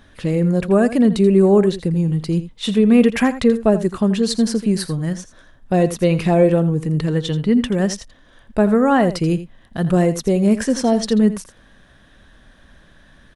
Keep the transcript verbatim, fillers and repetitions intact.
claim that work in a duly ordered community should be made attractive by the consciousness of usefulness, by its being carried on with intelligent interest, by variety, and by its being exercised amidst